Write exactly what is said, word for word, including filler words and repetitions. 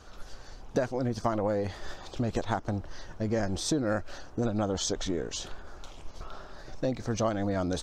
Definitely need to find a way to make it happen again sooner than another six years. Thank you for joining me on this